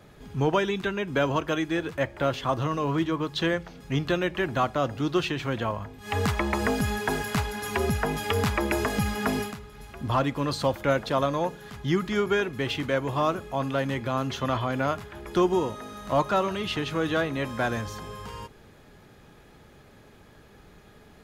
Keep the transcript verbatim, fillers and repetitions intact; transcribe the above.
Mobile internet ব্যবহারকারীদের একটা সাধারণ অভিযোগ হচ্ছে ইন্টারনেটের ডাটা দ্রুত শেষ হয়ে যাওয়া। ভারী কোনো সফটওয়্যার চালানো, ইউটিউবের বেশি ব্যবহার, অনলাইনে গান শোনা হয় না, তবুও অকারণেই শেষ হয়ে যায় নেট ব্যালেন্স।